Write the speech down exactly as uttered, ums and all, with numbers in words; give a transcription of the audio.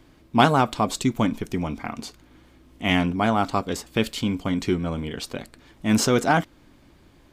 My laptop's two point five one pounds, and my laptop is fifteen point two millimeters thick, and so it's actually